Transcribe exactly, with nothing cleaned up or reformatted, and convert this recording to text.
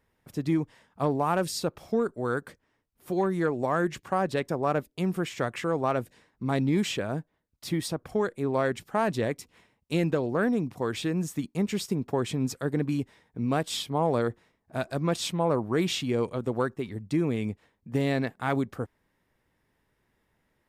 to do a lot of support work for your large project, a lot of infrastructure, a lot of minutia to support a large project. And the learning portions, the interesting portions, are going to be much smaller, uh, a much smaller ratio of the work that you're doing than I would prefer.